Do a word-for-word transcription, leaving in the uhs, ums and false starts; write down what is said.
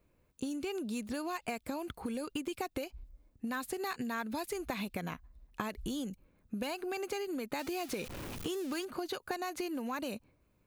ᱤᱧᱨᱮᱱ ᱜᱤᱫᱽᱨᱟᱹᱣᱟᱜ ᱮᱠᱟᱣᱩᱱᱴ ᱠᱷᱩᱞᱟᱹᱣ ᱤᱫᱤ ᱠᱟᱛᱮ ᱱᱟᱥᱮᱱᱟᱜ ᱱᱟᱨᱵᱷᱟᱥ ᱤᱧ ᱛᱟᱦᱮᱸ ᱠᱟᱱᱟ ᱟᱨ ᱤᱧ ᱵᱮᱝᱠ ᱢᱮᱱᱮᱡᱟᱨᱤᱧ ᱢᱮᱛᱟᱫᱮᱭᱟ ᱡᱮ ᱤᱧ ᱵᱟᱹᱧ ᱠᱷᱚᱡᱚᱜ ᱠᱟᱱᱟ ᱡᱮ ᱱᱚᱶᱟ ᱨᱮ